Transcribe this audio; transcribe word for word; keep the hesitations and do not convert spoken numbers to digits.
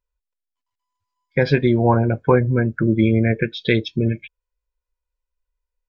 Cassidy won an appointment to the United States military.